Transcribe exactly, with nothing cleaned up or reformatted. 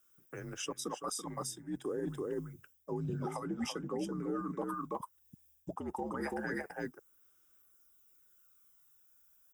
ان الشخص لو حس لو حس بيته بيته امن او ان اللي حواليه بيشجعوه من غير ضغط ممكن يقاوم اي حاجه.